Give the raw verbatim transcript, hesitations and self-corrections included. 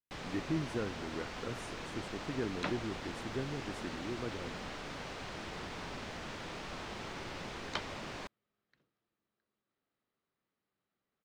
Des paysages de huertas se sont également développés ces dernières décennies au Maghreb.